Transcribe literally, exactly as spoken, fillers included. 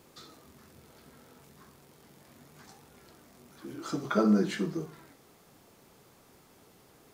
Ханукальное чудо.